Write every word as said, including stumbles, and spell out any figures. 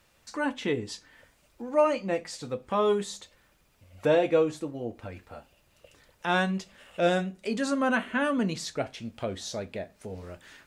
Scratches. Right next to the post, there goes the wallpaper. And um, it doesn't matter how many scratching posts I get for her.